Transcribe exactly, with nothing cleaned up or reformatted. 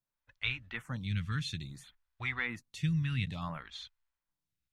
Eight different universities. We raised two million dollars.